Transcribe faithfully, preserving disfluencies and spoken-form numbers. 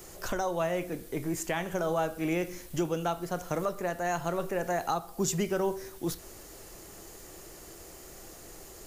खड़ा हुआ है, एक एक स्टैंड खड़ा हुआ है आपके लिए, जो बंदा आपके साथ हर वक्त रहता है, हर वक्त रहता है, आप कुछ भी करो उस